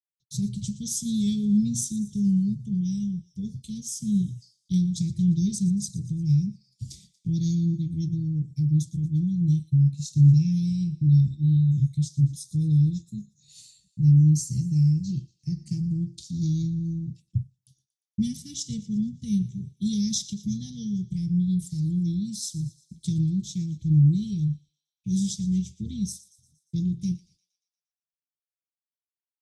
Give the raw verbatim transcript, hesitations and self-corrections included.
Só que, tipo assim, eu me sinto muito mal, porque, assim, eu já tenho dois anos que eu tô lá, porém, devido a alguns problemas, né, como a questão da hérnia e a questão psicológica da minha ansiedade, acabou que eu me afastei por um tempo. E eu acho que quando ela olhou para mim e falou isso, que eu não tinha autonomia, foi justamente por isso, pelo tempo.